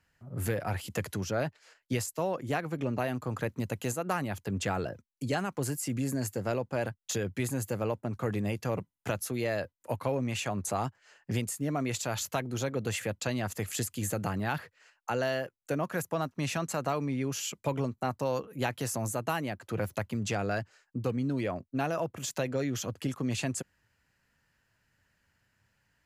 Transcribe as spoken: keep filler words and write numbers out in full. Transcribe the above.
w architekturze, jest to, jak wyglądają konkretnie takie zadania w tym dziale. Ja na pozycji Business Developer czy Business Development Coordinator pracuję około miesiąca, więc nie mam jeszcze aż tak dużego doświadczenia w tych wszystkich zadaniach, ale ten okres ponad miesiąca dał mi już pogląd na to, jakie są zadania, które w takim dziale dominują. No ale oprócz tego już od kilku miesięcy